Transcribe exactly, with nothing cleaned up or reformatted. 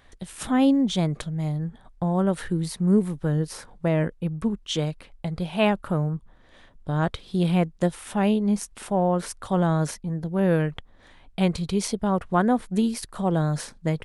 A fine gentleman, all of whose movables were a bootjack and a hair-comb, but he had the finest false collars in the world, and it is about one of these collars that